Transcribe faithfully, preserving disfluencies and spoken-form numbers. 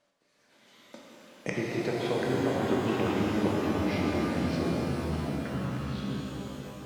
Elle était absorbée par d'autres livres que je ne lisais plus.